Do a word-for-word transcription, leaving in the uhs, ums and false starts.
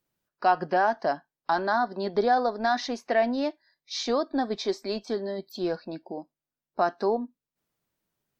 Когда-то она внедряла в нашей стране счетно-вычислительную технику. Потом